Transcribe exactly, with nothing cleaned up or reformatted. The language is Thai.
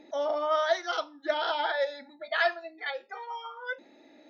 โอ๊ยลำไยมึงไปได้มันยังไงก่อน